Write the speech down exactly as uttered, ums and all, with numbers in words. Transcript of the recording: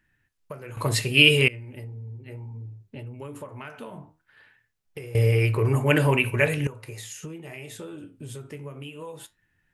Cuando los conseguís en, en- en- en un buen formato eh, y con unos buenos auriculares, lo que suena eso, yo tengo amigos